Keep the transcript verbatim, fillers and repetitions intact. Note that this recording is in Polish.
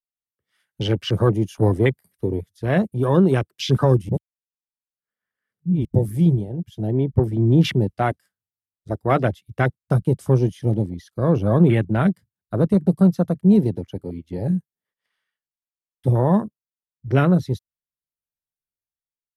że przychodzi człowiek, który chce i on jak przychodzi i powinien, przynajmniej powinniśmy tak zakładać i tak, takie tworzyć środowisko, że on jednak, nawet jak do końca tak nie wie, do czego idzie, to dla nas jest